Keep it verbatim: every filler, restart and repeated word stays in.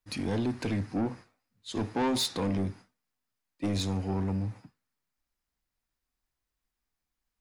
duel tribaux s'oppose dans le désenrôlement.